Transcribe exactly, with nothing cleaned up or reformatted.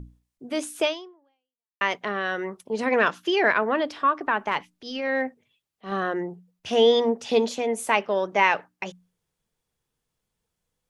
The same that um, you're talking about fear, I want to talk about that fear, um, pain, tension cycle that I